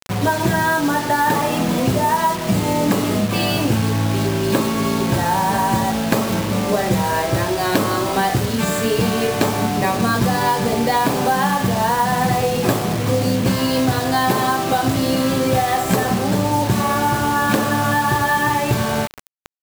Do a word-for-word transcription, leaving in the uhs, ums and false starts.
Mga mata ay bulat, ngunit pinipilat. Wala na nga ang maisip na magagandang bagay, kundi mga pamilya sa buhay.